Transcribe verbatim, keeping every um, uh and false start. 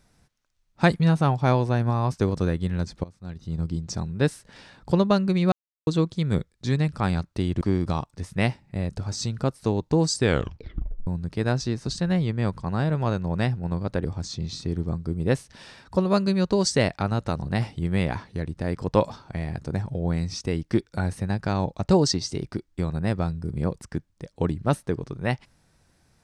はい、皆さんおはようございます。ということで、銀ラジパーソナリティの銀ちゃんです。この番組は、工場勤務じゅうねんかんやっている僕がですね、えっと、発信活動を通して、抜け出し、そしてね、夢を叶えるまでのね、物語を発信している番組です。この番組を通して、あなたのね、夢ややりたいこと、えっとね、応援していく、背中を後押ししていくようなね、番組を作っております。ということでね、